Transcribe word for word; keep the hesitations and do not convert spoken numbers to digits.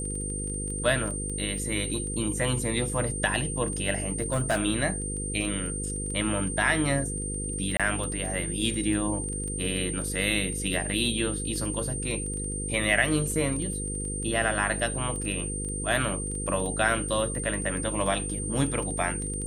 Bueno, eh, se i- inician incendios forestales porque la gente contamina en, en montañas y tiran botellas de vidrio, eh, no sé, cigarrillos, y son cosas que generan incendios y a la larga como que, bueno, provocan todo este calentamiento global que es muy preocupante.